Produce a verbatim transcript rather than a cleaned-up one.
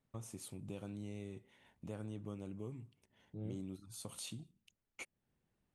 c'est son dernier, dernier bon album, mais il Mhm. nous a sorti